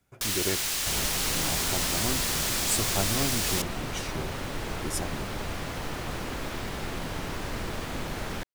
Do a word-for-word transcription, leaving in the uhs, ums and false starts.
گرفت همزمان سخنانی جادویش رو به زمین